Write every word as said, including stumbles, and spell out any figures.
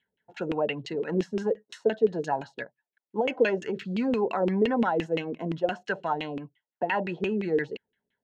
for the wedding too. And this is a, such a disaster. Likewise, if you are minimizing and justifying bad behaviors